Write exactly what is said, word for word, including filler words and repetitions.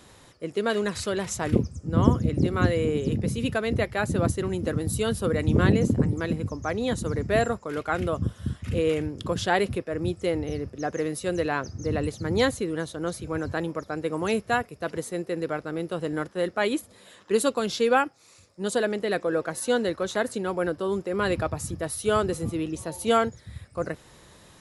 el tema de una sola salud, ¿no? El tema de, específicamente acá se va a hacer una intervención sobre animales, animales de compañía, sobre perros, colocando eh, collares que permiten eh, la prevención de la, de la leishmaniasis, de una zoonosis, bueno, tan importante como esta, que está presente en departamentos del norte del país, pero eso conlleva no solamente la colocación del collar, sino, bueno, todo un tema de capacitación, de sensibilización con respecto